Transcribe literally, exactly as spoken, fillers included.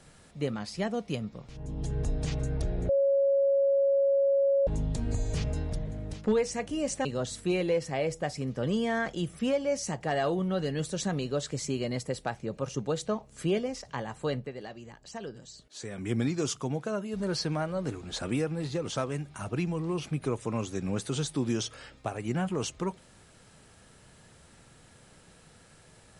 Demasiado tiempo. Pues aquí están, amigos, fieles a esta sintonía y fieles a cada uno de nuestros amigos que siguen este espacio. Por supuesto, fieles a la fuente de la vida. Saludos. Sean bienvenidos como cada día de la semana, de lunes a viernes, ya lo saben, abrimos los micrófonos de nuestros estudios para llenar los pro...